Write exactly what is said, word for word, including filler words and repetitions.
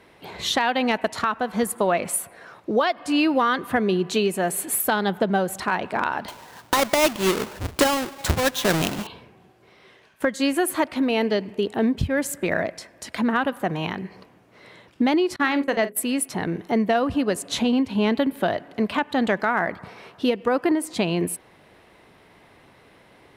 shouting at the top of his voice, "What do you want from me, Jesus, Son of the Most High God? I beg you, don't torture me." For Jesus had commanded the impure spirit to come out of the man. Many times it had seized him, and though he was chained hand and foot and kept under guard, he had broken his chains